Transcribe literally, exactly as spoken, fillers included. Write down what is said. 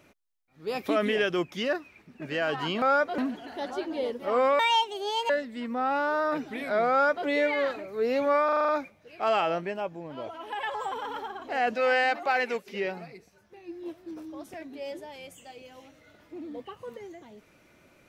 Vem aqui, família aqui. Do Kia, viadinho. Catingueiro. Oi, Vimã. Ô, primo. Vimã. Olha lá, lambendo a bunda. É, do, é parente do Kia. Com certeza esse daí é o bom pra comer, né?